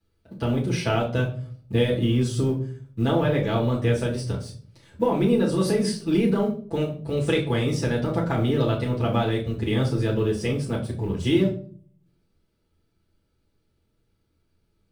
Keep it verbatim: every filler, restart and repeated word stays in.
Tá muito chata, né? E isso não é legal manter essa distância. Bom, meninas, vocês lidam com, com frequência, né? Tanto a Camila, ela tem um trabalho aí com crianças e adolescentes na psicologia.